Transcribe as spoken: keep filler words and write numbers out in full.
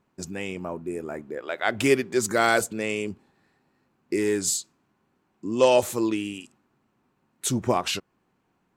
his name out there like that. Like, I get it, this guy's name is lawfully Tupac Shakur.